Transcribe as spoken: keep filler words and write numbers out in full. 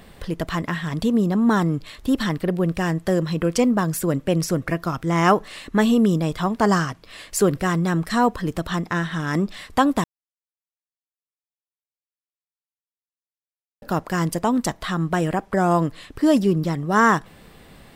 ผลิตภัณฑ์อาหารที่มีน้ำมันที่ผ่านกระบวนการเติมไฮโดรเจนบางส่วนเป็นส่วนประกอบแล้วไม่ให้มีในท้องตลาดส่วนการนำเข้าผลิตภัณฑ์อาหารตั้งแต่ประกอบการจะต้องจัดทำใบรับรองเพื่อยืนยันว่า